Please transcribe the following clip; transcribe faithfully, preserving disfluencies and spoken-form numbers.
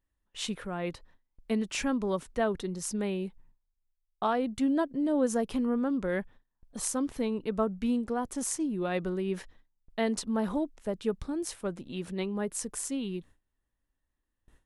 she cried, in a tremble of doubt and dismay. "I do not know as I can remember. Something about being glad to see you, I believe, and my hope that your plans for the evening might succeed."